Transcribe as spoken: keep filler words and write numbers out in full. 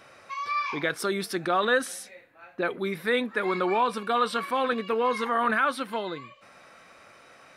We got so used to Galus that we think that when the walls of Galus are falling, the walls of our own house are falling.